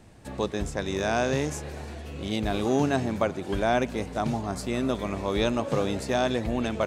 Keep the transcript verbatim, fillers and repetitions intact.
Potencialidades y en algunas en particular que estamos haciendo con los gobiernos provinciales, una en particular.